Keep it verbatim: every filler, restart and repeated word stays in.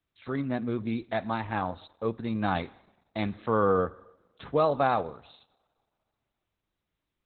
stream that movie at my house opening night, and for twelve hours,